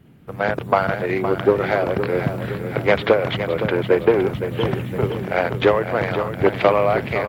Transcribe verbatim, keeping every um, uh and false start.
Man's mind would go to havoc uh, against us, but uh, they do. And George Mann, a good fellow like him,